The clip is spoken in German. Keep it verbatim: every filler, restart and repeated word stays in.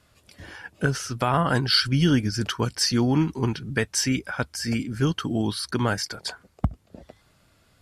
Es war eine schwierige Situation, und Betsy hat sie virtuos gemeistert.